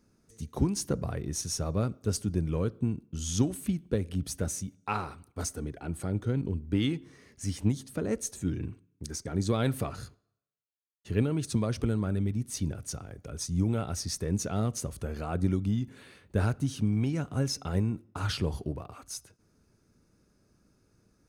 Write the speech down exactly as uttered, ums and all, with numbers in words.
Die Kunst dabei ist es aber, dass du den Leuten so Feedback gibst, dass sie a. was damit anfangen können und b. sich nicht verletzt fühlen. Das ist gar nicht so einfach. Ich erinnere mich zum Beispiel an meine Medizinerzeit. Als junger Assistenzarzt auf der Radiologie, da hatte ich mehr als einen Arschloch-Oberarzt.